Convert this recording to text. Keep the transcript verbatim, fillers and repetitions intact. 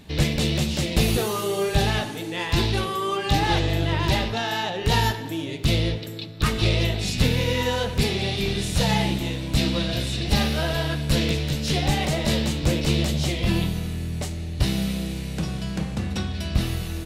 Don't love me now. Don't love me now. Never love me again. I can still hear you saying you was never break the chain, breaking the chain.